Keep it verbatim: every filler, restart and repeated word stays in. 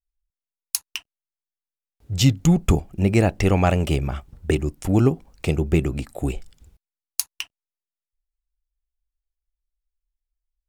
Ji duto nigi ratiro mar ngima, bedo thuolo kendo bedo gi kwe.